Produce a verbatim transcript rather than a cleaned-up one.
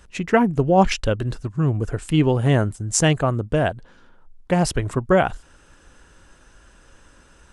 She dragged the washtub into the room with her feeble hands and sank on the bed, gasping for breath.